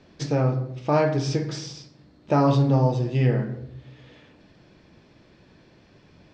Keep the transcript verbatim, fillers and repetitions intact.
five to six thousand dollars a year.